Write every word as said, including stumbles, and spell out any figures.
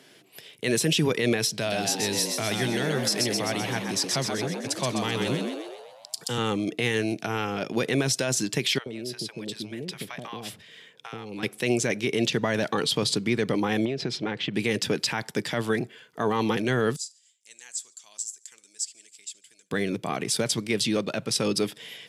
And essentially what M S does is uh, your nerves in your body have this covering. It's called myelin. Um, and uh, what M S does is it takes your immune system, which is meant to fight off um, like things that get into your body that aren't supposed to be there. But my immune system actually began to attack the covering around my nerves. And that's what causes the kind of the miscommunication between the brain and the body. So that's what gives you the episodes of